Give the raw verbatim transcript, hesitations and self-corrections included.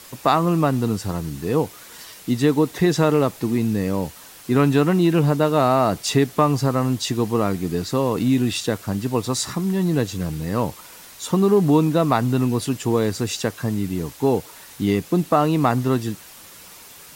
빵을 만드는 사람인데요. 이제 곧 퇴사를 앞두고 있네요. 이런저런 일을 하다가 제빵사라는 직업을 알게 돼서 이 일을 시작한 지 벌써 삼 년이나 지났네요. 손으로 뭔가 만드는 것을 좋아해서 시작한 일이었고 예쁜 빵이 만들어질